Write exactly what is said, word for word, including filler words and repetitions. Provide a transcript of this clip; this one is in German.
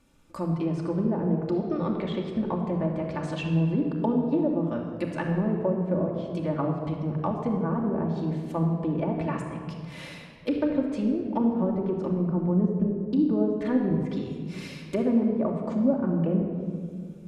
kommt ihr skurrile Anekdoten und Geschichten aus der Welt der klassischen Musik und jede Woche gibt's eine neue Folge für euch, die wir rauspicken aus dem Radioarchiv von B R Classic. Ich bin Christine und heute geht's um den Komponisten Igor Strawinski. Der war nämlich auf Kur am Gen